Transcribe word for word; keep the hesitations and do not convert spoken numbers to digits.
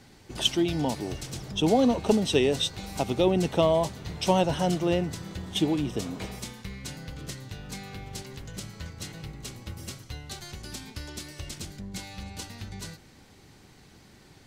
Extreme model. So why not come and see us, have a go in the car, try the handling, see what you think.